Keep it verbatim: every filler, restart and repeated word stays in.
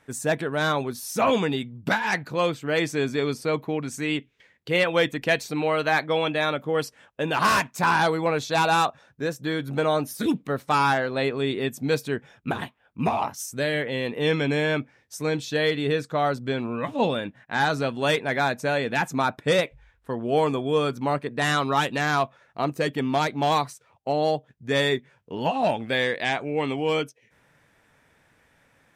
the second round was so many bad close races. It was so cool to see. Can't wait to catch some more of that going down. Of course, in the hot tire, we want to shout out this dude's been on super fire lately. It's Mister Matt Moss there in M and M. Slim Shady, his car's been rolling as of late, and I got to tell you, that's my pick for War in the Woods. Mark it down right now. I'm taking Mike Moss all day long there at War in the Woods.